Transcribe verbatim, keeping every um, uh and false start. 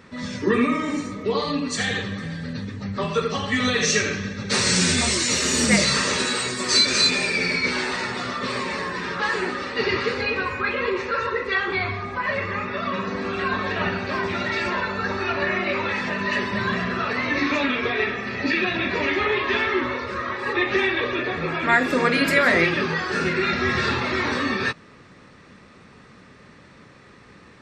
Remove one tenth of the population. We're getting stronger down here. Martha, what are you doing?